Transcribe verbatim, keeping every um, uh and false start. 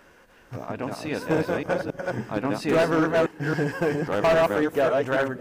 Uh, I don't yeah, see it. I don't see it. Driver, driver, driver freak out. Driver.